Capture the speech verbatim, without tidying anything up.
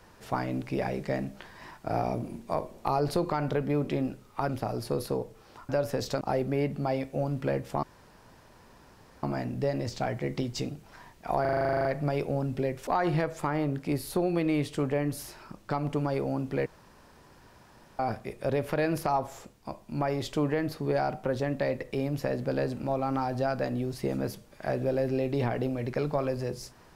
find ki I can uh, also contribute in arms also. So other system, I made my own platform and then started teaching at my own platform. I have find ki so many students come to my own platform. Uh, reference of uh, my students who are present at AIIMS as well as Maulana Azad and U C M S as well as Lady Hardinge medical colleges.